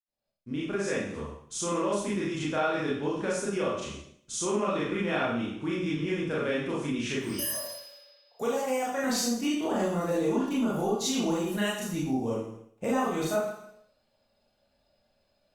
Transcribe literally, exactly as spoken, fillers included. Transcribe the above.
Mi presento, sono l'ospite digitale del podcast di oggi. Sono alle prime armi, quindi il mio intervento finisce qui. Quella che hai appena sentito è una delle ultime voci WaveNet di Google. E l'audio sta